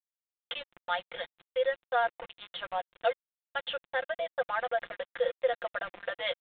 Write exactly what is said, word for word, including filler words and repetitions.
Michael திறன்சார் குடியேற்றவாதிகள் மற்றும் சர்வதேச மாணவர்களுக்கு திறக்கப்பட உள்ளது.